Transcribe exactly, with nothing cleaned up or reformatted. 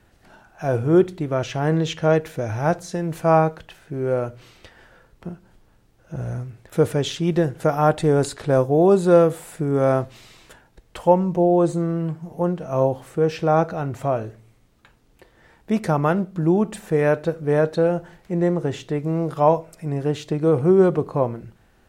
erhöht die Wahrscheinlichkeit für Herzinfarkt, für, äh, für verschiedene, für Arteriosklerose, für Thrombosen und auch für Schlaganfall. Wie kann man Blutwerte in, dem richtigen, in die richtige Höhe bekommen?